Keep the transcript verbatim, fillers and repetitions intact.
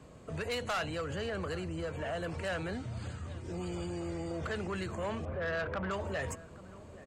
بإيطاليا والجالية المغربية في العالم كامل، وكنقول لكم قبلوا العتاب.